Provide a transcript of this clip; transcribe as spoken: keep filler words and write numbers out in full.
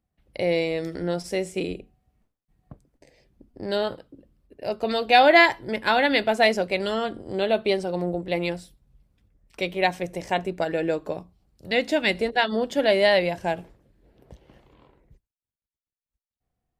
Eh, no sé si... No, como que ahora, ahora me pasa eso, que no, no lo pienso como un cumpleaños que quiera festejar tipo a lo loco. De hecho, me tienta mucho la idea de viajar.